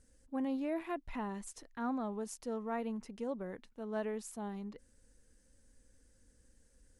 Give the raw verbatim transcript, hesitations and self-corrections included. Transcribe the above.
When a year had passed, Alma was still writing to Gilbert the letters signed